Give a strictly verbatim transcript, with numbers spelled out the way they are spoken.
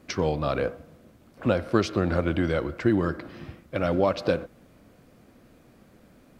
control, not it. And I first learned how to do that with tree work, and I watched that